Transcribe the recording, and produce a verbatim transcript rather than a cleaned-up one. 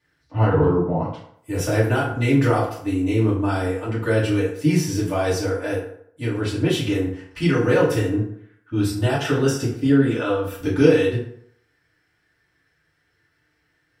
hire or want. Yes, I have not name dropped the name of my undergraduate thesis advisor at University of Michigan, Peter Railton, whose naturalistic theory of the good